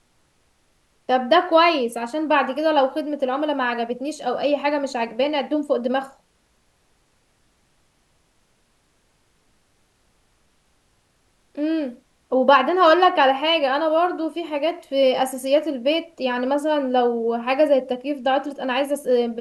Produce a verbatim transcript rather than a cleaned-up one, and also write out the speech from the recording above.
طب ده كويس، عشان بعد كده لو خدمة العملاء ما عجبتنيش او اي حاجة مش عجباني ادوم فوق دماغهم. امم. وبعدين هقول لك على حاجة، انا برضو في حاجات في اساسيات البيت، يعني مثلا لو حاجة زي التكييف ده عطلت انا عايزة